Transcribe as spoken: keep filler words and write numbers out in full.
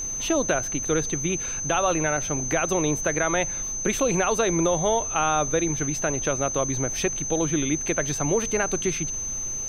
Vaše otázky, ktoré ste vy dávali na našom Godzone Instagrame, prišlo ich naozaj mnoho a verím, že vystane čas na to, aby sme všetky položili Lidke, takže sa môžete na to tešiť